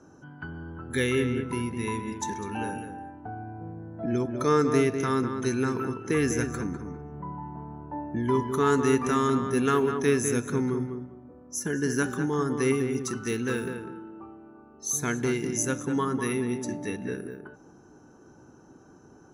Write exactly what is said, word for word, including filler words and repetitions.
गए मिट्टी दे विच रुल, लोकां दे तां दिलां उत्ते जख्म, लोकां दे तां दिलां उत्ते जख्म, साडे जख्मां दे विच दिल, साडे जख्मां दे विच दिल।